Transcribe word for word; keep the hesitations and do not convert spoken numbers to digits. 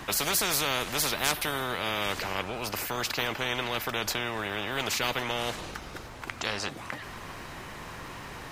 So this is uh, this is after, uh, God, what was the first campaign in Left four Dead two where you're, you're in the shopping mall? Is it